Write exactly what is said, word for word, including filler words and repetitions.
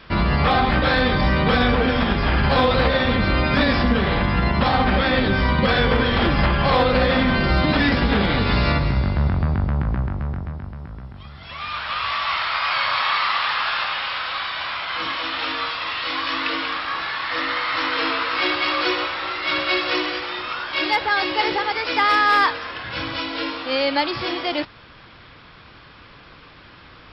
マリシンゼル